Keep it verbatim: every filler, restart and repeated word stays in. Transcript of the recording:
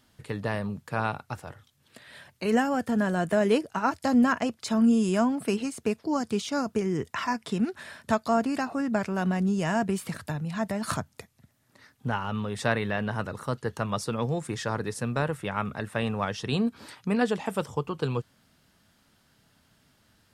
بشكل دائم كأثر. علاوة على ذلك أعد النائب جونغ يونغ في حزب قوة الشعب الحاكم تقاريره البرلمانية باستخدام هذا الخط. نعم، ويشار إلى أن هذا الخط تم صنعه في شهر ديسمبر في عام ألفين وعشرين من أجل حفظ خطوط المت...